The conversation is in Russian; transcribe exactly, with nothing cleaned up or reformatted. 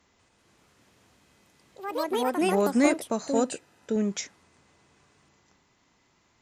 Водный, Водный поход, поход Тунч.